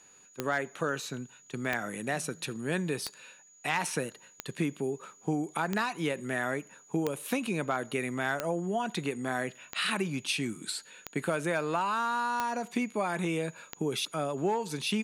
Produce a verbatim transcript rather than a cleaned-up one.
the right person to marry. And that's a tremendous asset to people who are not yet married, who are thinking about getting married or want to get married. How do you choose? Because there are a lot of people out here who are uh, wolves in sheep